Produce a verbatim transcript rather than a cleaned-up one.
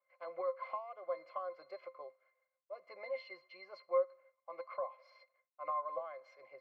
and work harder when times are difficult, well, it diminishes Jesus' work on the cross and our reliance in his